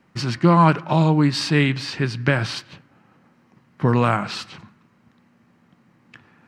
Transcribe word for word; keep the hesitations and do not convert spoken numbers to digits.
He says, God always saves his best for last.